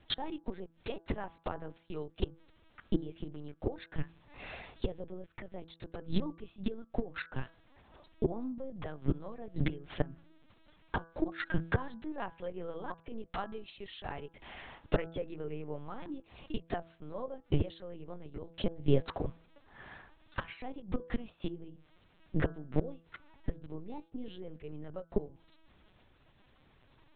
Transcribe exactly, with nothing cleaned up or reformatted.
Шарик уже пять раз падал с елки. И если бы не кошка, я забыла сказать, что под елкой сидела кошка, он бы давно разбился. А кошка каждый раз ловила лапками падающий шарик, протягивала его маме, и та снова вешала его на елке на ветку. А шарик был красивый, голубой, с двумя снежинками на боку.